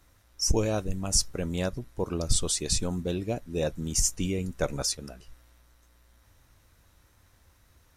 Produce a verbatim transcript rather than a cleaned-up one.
Fue además premiado por la Asociación Belga de Amnistía Internacional.